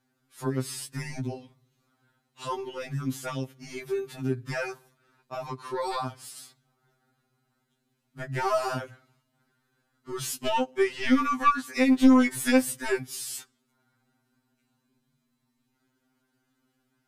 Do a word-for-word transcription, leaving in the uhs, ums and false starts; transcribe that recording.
for a stable, humbling himself even to the death of a cross. The God who spoke the universe into existence